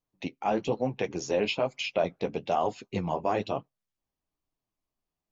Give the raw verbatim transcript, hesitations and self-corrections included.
die Alterung der Gesellschaft steigt der Bedarf immer weiter.